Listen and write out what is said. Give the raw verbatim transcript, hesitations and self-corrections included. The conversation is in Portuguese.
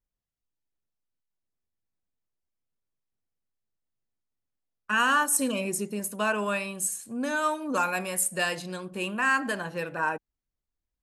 Ah, sim, né? Recife tem os tubarões. Não, lá na minha cidade não tem nada, na verdade.